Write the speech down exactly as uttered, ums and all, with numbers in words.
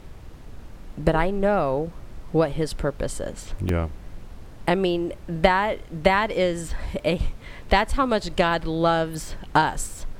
but I know what his purpose is. Yeah. I mean, that that is a that's how much God loves us.